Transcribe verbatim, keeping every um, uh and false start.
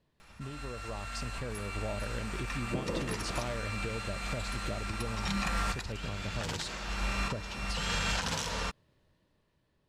mover of rocks and carrier of water, and if you want to inspire and build that trust, you've got to be willing to take on the hardest questions.